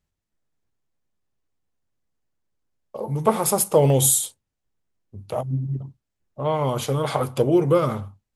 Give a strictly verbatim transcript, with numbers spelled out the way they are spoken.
بتاعها ساستا ونص. كنت عامل- اه عشان الحق الطابور بقى.